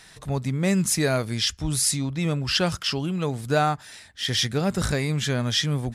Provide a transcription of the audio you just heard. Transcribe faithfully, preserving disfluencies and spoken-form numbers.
כמו דימנציה ואשפוז סיעודי ממושך קשורים לעובדה ששגרת החיים של אנשים מבוגרים